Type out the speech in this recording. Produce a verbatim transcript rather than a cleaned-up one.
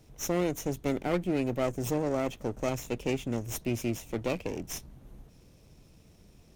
Science has been arguing about the zoological classification of the species for decades.